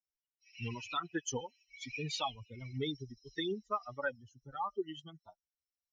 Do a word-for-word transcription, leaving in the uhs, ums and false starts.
Nonostante ciò, si pensava che l'aumento di potenza avrebbe superato gli svantaggi.